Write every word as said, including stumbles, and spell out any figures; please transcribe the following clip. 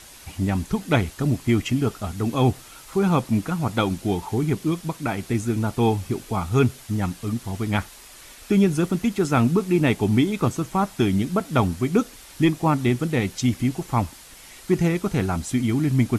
nhằm thúc đẩy các mục tiêu chiến lược ở Đông Âu, phối hợp các hoạt động của khối hiệp ước Bắc Đại Tây Dương NATO hiệu quả hơn nhằm ứng phó với Nga. Tuy nhiên, giới phân tích cho rằng bước đi này của Mỹ còn xuất phát từ những bất đồng với Đức liên quan đến vấn đề chi phí quốc phòng. Vì thế có thể làm suy yếu liên minh quân